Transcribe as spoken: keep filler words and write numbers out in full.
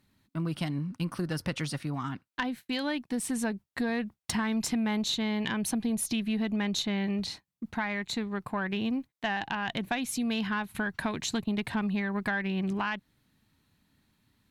And we can include those pictures if you want. I feel like this is a good time to mention um, something, Steve, you had mentioned prior to recording, the uh, advice you may have for a coach looking to come here regarding lodging.